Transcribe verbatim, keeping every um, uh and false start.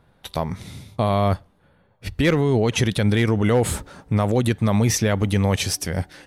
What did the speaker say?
там... А... В первую очередь Андрей Рублев наводит на мысли об одиночестве.